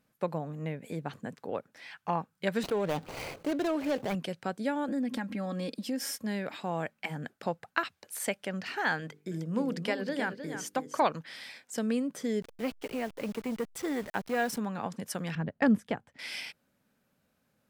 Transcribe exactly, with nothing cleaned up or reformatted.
på gång nu i Vattnet går. Ja, jag förstår det. Det beror helt enkelt på att jag, Nina Campioni, just nu har en pop-up second hand i Modgallerian i Stockholm. Så min tid räcker helt enkelt inte tid att göra så många avsnitt som jag hade önskat.